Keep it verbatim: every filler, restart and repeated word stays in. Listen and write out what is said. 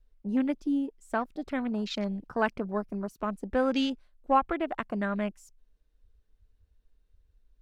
unity, self-determination, collective work and responsibility, cooperative economics,